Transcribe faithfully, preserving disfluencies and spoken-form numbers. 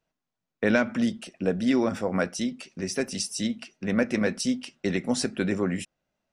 Elle implique la bio-informatique, les statistiques, les mathématiques et les concepts d'évolution.